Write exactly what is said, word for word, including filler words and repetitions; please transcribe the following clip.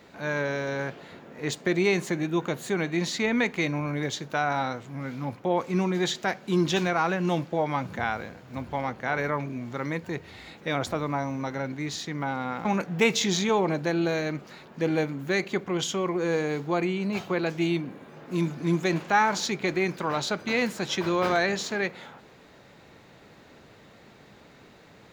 eh, esperienze di educazione d'insieme che in un'università non può, in un'università in generale non può mancare, non può mancare. Era un, veramente era stata una, una grandissima una decisione del, del vecchio professor eh, Guarini, quella di in, inventarsi che dentro la Sapienza ci doveva essere